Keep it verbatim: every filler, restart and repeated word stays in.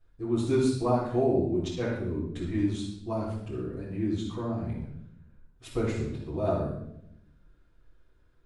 It was this black hole which echoed to his laughter and his crying, especially to the latter.